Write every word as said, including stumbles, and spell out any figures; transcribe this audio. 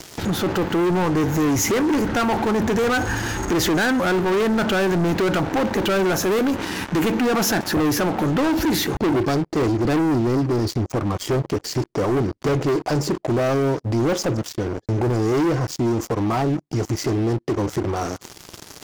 Nosotros estuvimos desde diciembre que estamos con este tema presionando al gobierno a través del Ministerio de Transporte, a través de la Seremi, de que esto iba a pasar. Se lo avisamos con dos oficios. Preocupante el gran nivel de desinformación que existe aún, ya que han circulado diversas versiones. Ninguna de ellas ha sido formal y oficialmente confirmada.